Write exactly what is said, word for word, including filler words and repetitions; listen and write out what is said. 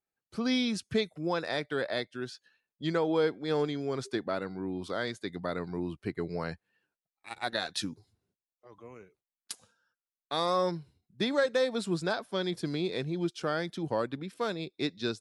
Please pick one actor or actress. You know what? We don't even want to stick by them rules. I ain't sticking by them rules picking one. I, I got two. Oh, go ahead. Um, D. Ray Davis was not funny to me, and he was trying too hard to be funny. It just